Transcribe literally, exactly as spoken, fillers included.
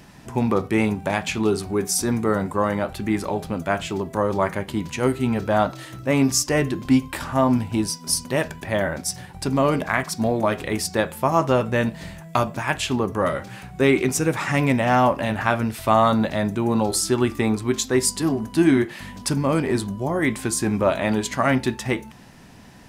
Pumbaa being bachelors with Simba and growing up to be his ultimate bachelor bro like I keep joking about, they instead become his step-parents. Timon acts more like a stepfather than a bachelor bro. They, instead of hanging out and having fun and doing all silly things, which they still do, Timon is worried for Simba and is trying to take